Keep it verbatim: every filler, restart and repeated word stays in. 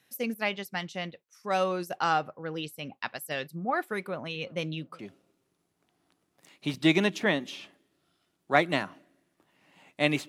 things that I just mentioned, pros of releasing episodes more frequently than you could. He's digging a trench right now. And he's